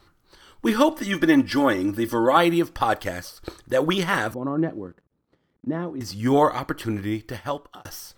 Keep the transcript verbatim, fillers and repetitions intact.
We hope that you've been enjoying the variety of podcasts that we have on our network. Now is your opportunity to help us.